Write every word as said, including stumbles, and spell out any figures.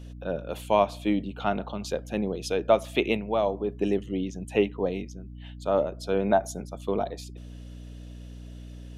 a fast foody kind of concept anyway, so it does fit in well with deliveries and takeaways, and so so in that sense I feel like it's